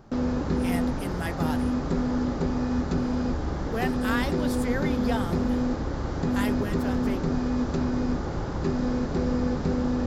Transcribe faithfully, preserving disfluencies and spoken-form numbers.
and in my body. When I was very young, I went on vacation.